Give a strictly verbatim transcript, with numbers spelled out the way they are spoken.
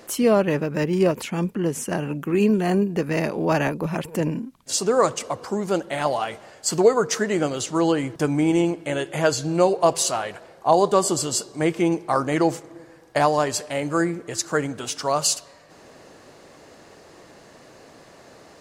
تیاره و بریا ترامپ لسر گرینلند و ورا گوهرتن. So they're a, a proven ally. So the way we're treating them is really demeaning and it has no upside. All it does is, is making our NATO allies angry. It's creating distrust.